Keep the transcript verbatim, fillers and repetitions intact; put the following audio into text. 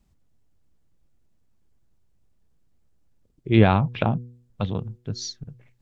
Ja, klar. Also das